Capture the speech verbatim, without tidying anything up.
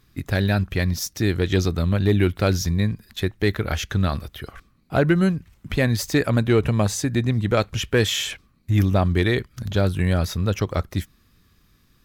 İtalyan piyanisti ve caz adamı Lelio Lutalzi'nin Chet Baker aşkını anlatıyor. Albümün piyanisti Amedeo Tomassi dediğim gibi altmış beş yıldan beri caz dünyasında çok aktif